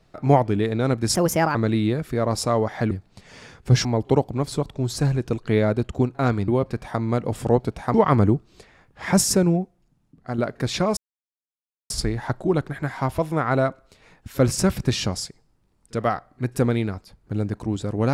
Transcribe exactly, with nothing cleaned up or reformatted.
معضله انه انا بدي اسوي سياره عمليه فيها رصاوه حلوه، فشو الطرق بنفس الوقت تكون سهله القياده، تكون امنه وبتتحمل اوف رود بتتحمل. وعملوا حسنوا هلا كشاصي، حكوا لك نحن حافظنا على فلسفه الشاصي تبع من الثمانينات من لاند كروزر، ولا